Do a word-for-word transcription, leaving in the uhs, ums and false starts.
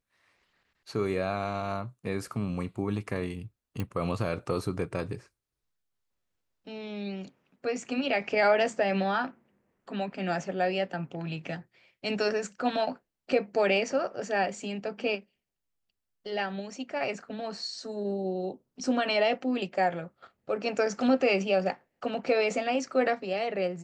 Su vida es como muy pública y, y podemos saber todos sus detalles. Mm, pues que mira, que ahora está de moda como que no hacer la vida tan pública. Entonces, como que por eso, o sea, siento que la música es como su, su manera de publicarlo. Porque entonces, como te decía, o sea, como que ves en la discografía de Reels